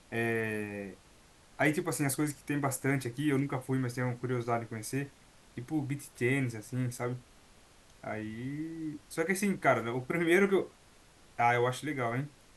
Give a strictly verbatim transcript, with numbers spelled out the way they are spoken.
É... Aí, tipo assim, as coisas que tem bastante aqui, eu nunca fui, mas tenho uma curiosidade de conhecer. Tipo, beach tennis, assim, sabe? Aí. Só que assim, cara, o primeiro que eu. Ah, eu acho legal, hein?